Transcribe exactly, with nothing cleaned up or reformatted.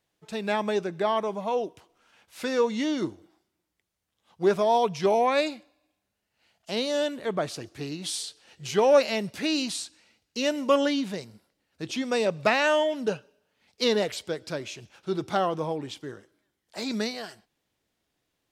Now may the God of hope fill you with all joy and, everybody say peace, joy and peace in believing, that you may abound in expectation through the power of the Holy Spirit. Amen.